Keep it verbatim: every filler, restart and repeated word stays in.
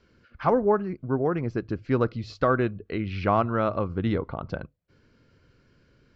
How rewarding, rewarding is it to feel like you started a genre of video content?